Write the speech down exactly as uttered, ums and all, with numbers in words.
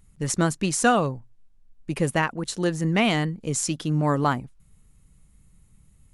This must be so, because that which lives in man is seeking more life.